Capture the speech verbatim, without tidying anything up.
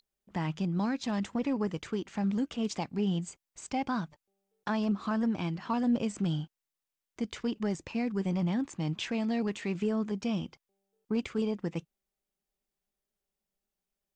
back in March on Twitter with a tweet from Luke Cage that reads, "Step up. I am Harlem and Harlem is me." The tweet was paired with an announcement trailer which revealed the date. Retweeted with a